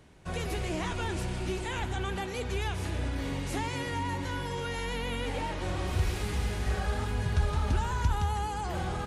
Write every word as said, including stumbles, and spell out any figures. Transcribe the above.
Into the heavens, the earth, and underneath the earth. Say, let the wind blow.